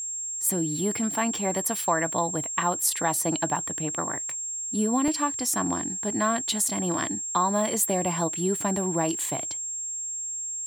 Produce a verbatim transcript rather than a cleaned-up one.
so you can find care that's affordable without stressing about the paperwork. You want to talk to someone, but not just anyone. Alma is there to help you find the right fit.